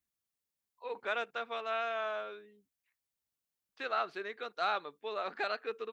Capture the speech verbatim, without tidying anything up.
O cara tava lá, sei lá, não sei nem cantar, mas, pô, lá o cara cantando